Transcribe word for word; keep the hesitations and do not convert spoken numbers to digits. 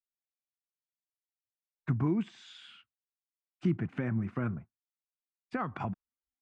Caboose, keep it family friendly. It's our public.